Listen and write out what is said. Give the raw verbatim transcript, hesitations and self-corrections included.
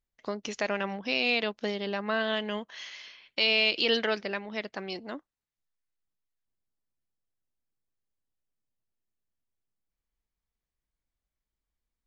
conquistar a una mujer o pedirle la mano, eh, y el rol de la mujer también, ¿no?